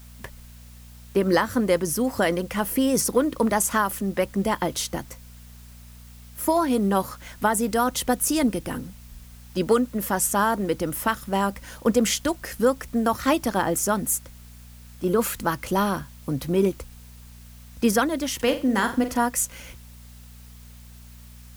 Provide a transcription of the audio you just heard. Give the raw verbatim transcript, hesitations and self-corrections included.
dem Lachen der Besucher in den Cafés rund um das Hafenbecken der Altstadt. Vorhin noch war sie dort spazieren gegangen. Die bunten Fassaden mit dem Fachwerk und dem Stuck wirkten noch heiterer als sonst. Die Luft war klar und mild. Die Sonne des späten Nachmittags,